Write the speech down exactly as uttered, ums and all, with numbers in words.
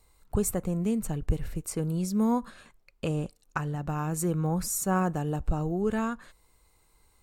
Questa tendenza al perfezionismo è alla base mossa dalla paura